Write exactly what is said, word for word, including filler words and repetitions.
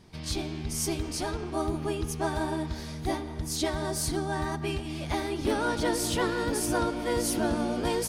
Chasing tumbleweeds, but that's just who I be, and you're just trying to stop this rolling.